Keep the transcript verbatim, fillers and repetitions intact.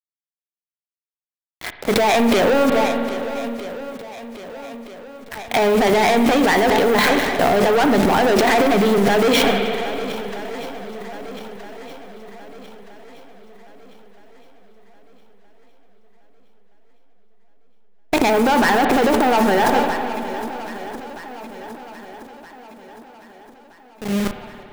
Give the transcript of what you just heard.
Thật ra em kiểu em thật ra em thấy bạn đó kiểu là trời ơi tao quá mệt mỏi rồi, cho hai đứa này đi giùm tao đi. Cái ngày hôm đó bạn đó cũng phải đốt bao lông rồi đó.